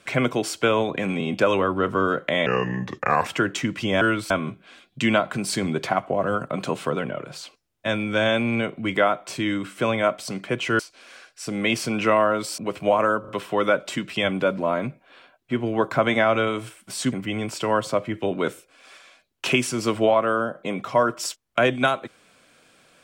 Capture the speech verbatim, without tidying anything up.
chemical spill in the Delaware River, and after two p m Um, do not consume the tap water until further notice. And then we got to filling up some pitchers, some mason jars with water before that two p m deadline. People were coming out of the super convenience store, saw people with cases of water in carts. I had not